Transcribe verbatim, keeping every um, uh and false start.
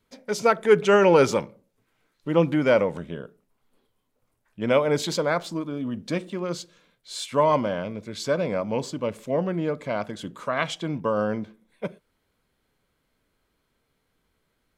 That's not good journalism. We don't do that over here. You know, and it's just an absolutely ridiculous straw man that they're setting up, mostly by former neo-Catholics who crashed and burned